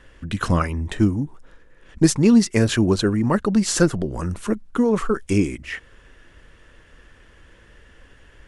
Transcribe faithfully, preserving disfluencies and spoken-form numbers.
declined too. Miss Neely's answer was a remarkably sensible one for a girl of her age.